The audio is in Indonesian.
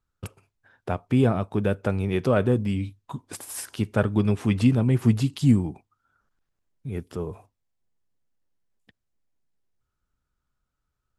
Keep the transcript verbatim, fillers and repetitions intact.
Tapi yang aku datengin itu ada di gu- sekitar Gunung Fuji namanya Fuji Q gitu.